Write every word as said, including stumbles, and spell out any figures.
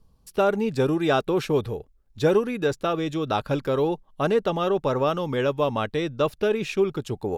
સ્તરની જરૂરિયાતો શોધો, જરૂરી દસ્તાવેજો દાખલ કરો અને તમારો પરવાનો મેળવવા માટે દફતરી શુલ્ક ચૂકવો.